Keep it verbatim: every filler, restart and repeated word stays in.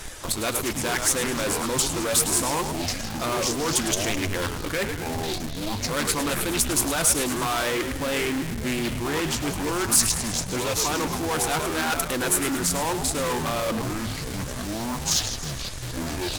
So that's the exact same as most of the rest of the song. Uh, the words are just changing here, okay? Alright, so I'm going to finish this lesson by playing the bridge with words. There's a final chorus after that, and that's the end of the song. So, um...